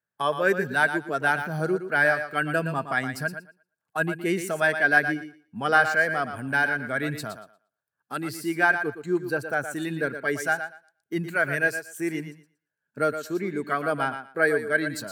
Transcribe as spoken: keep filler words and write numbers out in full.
अवैध लागु पदार्थहरू प्राय कन्डममा पाइन्छन् अनि केही समयका लागि मलाशयमा भण्डारण गरिन्छ अनि सिगारको ट्युब जस्ता सिलिन्डर पैसा, इन्ट्राभेनस सिरिन्ज र छुरी लुकाउनमा प्रयोग गरिन्छ।